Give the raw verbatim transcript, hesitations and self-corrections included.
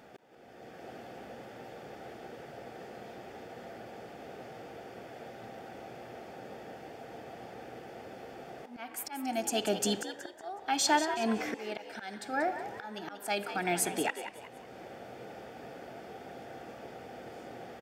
Next, I'm going to take a deep eyeshadow and create a contour on the outside corners of the eye.